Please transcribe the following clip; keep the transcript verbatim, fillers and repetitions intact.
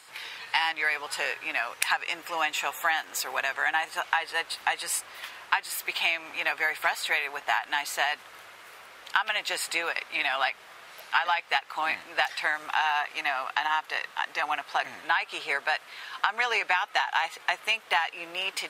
and you're able to, you know, have influential friends or whatever. And I, I, I just, I just became, you know, very frustrated with that. And I said, I'm going to just do it, you know, like, I like that coin, that term, uh, you know, and I have to, I don't want to plug mm. Nike here, but I'm really about that. I, I think that you need to